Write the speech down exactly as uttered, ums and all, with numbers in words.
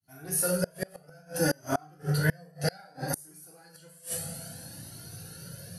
انا لسه ببدا فيها، بدات العاب البطاريه وبتاع، بس لسه بقى عايز اشوف